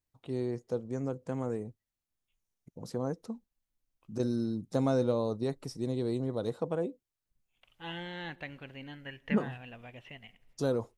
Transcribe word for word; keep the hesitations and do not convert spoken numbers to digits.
que estar viendo el tema de, ¿cómo se llama esto? Del tema de los días que se tiene que pedir mi pareja para ir. Ah, están coordinando el tema de las vacaciones. Claro.